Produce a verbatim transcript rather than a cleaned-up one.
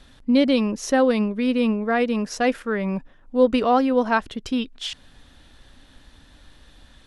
Knitting, sewing, reading, writing, ciphering will be all you will have to teach.